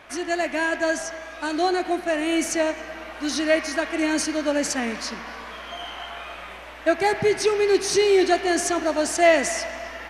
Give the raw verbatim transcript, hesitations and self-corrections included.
E delegadas à nona Conferência dos Direitos da Criança e do Adolescente. Eu quero pedir um minutinho de atenção para vocês,